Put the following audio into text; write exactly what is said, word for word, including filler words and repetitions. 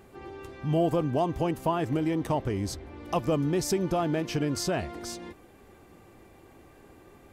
More than one point five million copies of The Missing Dimension in Sex